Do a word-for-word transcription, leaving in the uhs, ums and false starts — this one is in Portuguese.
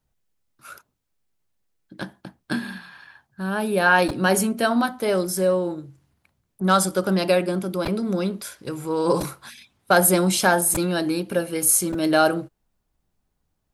Ai, ai. Mas então, Matheus, eu. Nossa, eu tô com a minha garganta doendo muito. Eu vou fazer um chazinho ali pra ver se melhora um